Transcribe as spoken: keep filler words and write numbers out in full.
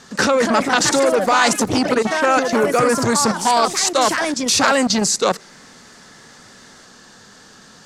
encourage my pastoral advice to people in church who are going through some hard stuff, challenging stuff.